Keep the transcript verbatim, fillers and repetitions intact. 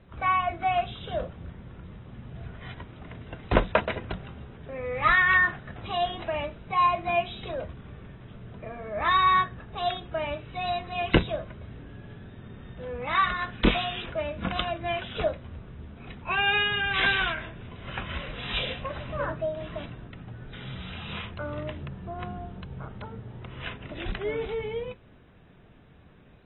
Feather shoe. Rock, paper, scissors, shoot. Rock, paper, scissors, shoot. Rock, paper, scissors, shoot. Ah! Um,